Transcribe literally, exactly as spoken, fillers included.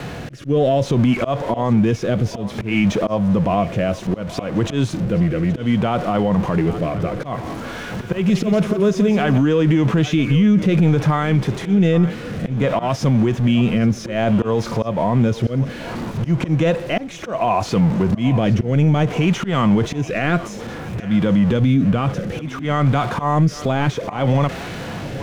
will also be up on this episode's page of the Bobcast website, which is w w w dot i wanna party with bob dot com. Thank you so much for listening. I really do appreciate you taking the time to tune in and get awesome with me and Sad Girls Club on this one. You can get extra awesome with me by joining my Patreon, which is at w w w dot patreon dot com slash I wanna.